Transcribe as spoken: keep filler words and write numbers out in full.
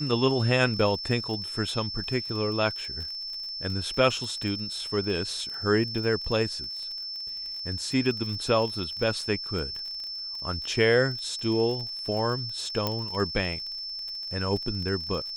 The little handbell tinkled for some particular lecture, and the special students for this hurried to their places and seated themselves as best they could, on chair, stool, form, stone, or bank, and opened their books.